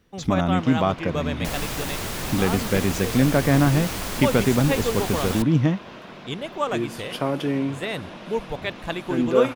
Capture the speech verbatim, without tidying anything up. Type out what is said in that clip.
मनाने की बात कर रहे हैं। ग्लैडिस बेरीज़-ज़ैक्लिन का कहना है कि प्रतिबंध इस वक्त जरूरी हैं।